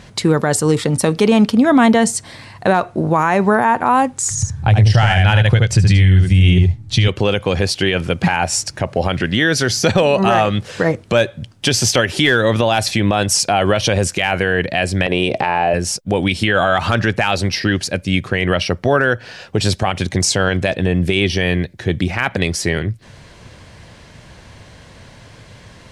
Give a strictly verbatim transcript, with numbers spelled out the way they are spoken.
to a resolution. So Gideon, can you remind us about why we're at odds? I can try. I'm not equipped to do the geopolitical history of the past couple hundred years or so. Right, um, right. But just to start here, over the last few months, uh, Russia has gathered as many as what we hear are one hundred thousand troops at the Ukraine-Russia border, which has prompted concern that an invasion could be happening soon.